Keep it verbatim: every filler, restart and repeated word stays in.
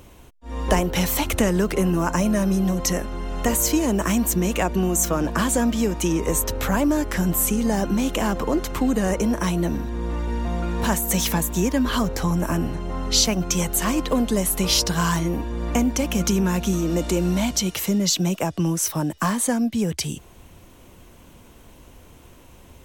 Dein perfekter Look in nur einer Minute. Das vier in eins Make-up-Mousse von Asam Beauty ist Primer, Concealer, Make-up und Puder in einem. Passt sich fast jedem Hautton an. Schenkt dir Zeit und lässt dich strahlen. Entdecke die Magie mit dem Magic Finish Make-up Mousse von Asam Beauty.